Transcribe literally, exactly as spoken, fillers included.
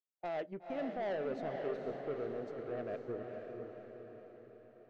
Uh, you can follow us on Facebook, Twitter, and Instagram at Boom.